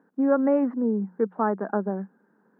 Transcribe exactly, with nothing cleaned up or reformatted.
"You amaze me," replied the other.